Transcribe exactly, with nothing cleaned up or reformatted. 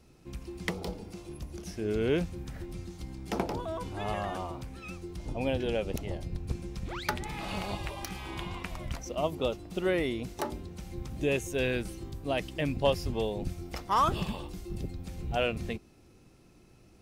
Two. Ah, I'm gonna do it over here. So I've got three. This is like impossible. Huh? I don't think.